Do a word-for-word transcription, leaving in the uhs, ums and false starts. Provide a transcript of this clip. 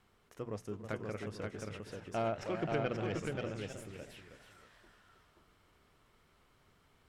Это просто это так просто хорошо все хорошо все. А сколько примерно месяцев?